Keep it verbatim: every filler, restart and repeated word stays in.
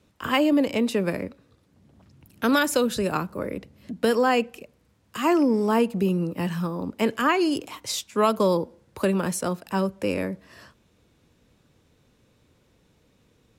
I am an introvert. I'm not socially awkward, but like, I like being at home, and I struggle putting myself out there.